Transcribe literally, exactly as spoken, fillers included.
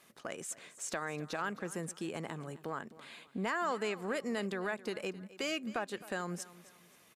Place, starring John Krasinski and Emily Blunt. Now they've written and directed a big budget films